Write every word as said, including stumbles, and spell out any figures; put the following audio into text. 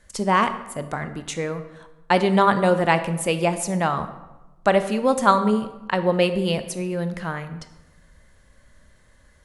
"To that," said Barnaby True, "I do not know that I can say yes or no, but if you will tell me, I will maybe answer you in kind."